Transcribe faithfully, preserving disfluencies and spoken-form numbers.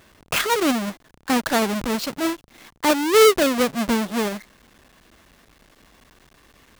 "Coming!" I cried impatiently. "I knew they wouldn't be here."